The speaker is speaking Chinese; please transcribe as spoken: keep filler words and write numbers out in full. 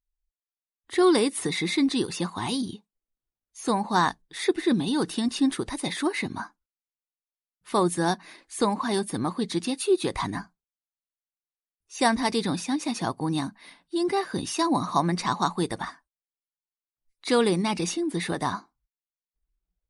周雷此时甚至有些怀疑，宋画是不是没有听清楚他在说什么？否则宋画又怎么会直接拒绝他呢？像她这种乡下小姑娘，应该很向往豪门茶话会的吧？周磊耐着性子说道：